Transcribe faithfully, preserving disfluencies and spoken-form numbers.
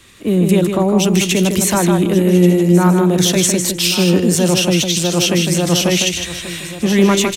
wielką, żebyście napisali na numer sześć zero trzy zero sześć zero sześć zero sześć. Jeżeli macie